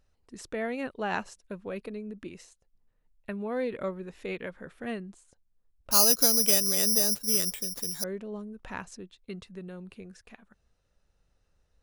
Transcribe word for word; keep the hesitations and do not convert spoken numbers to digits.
Despairing at last of wakening the beast, and worried over the fate of her friends, Polychrome again ran down to the entrance and hurried along the passage into the Gnome King's cavern.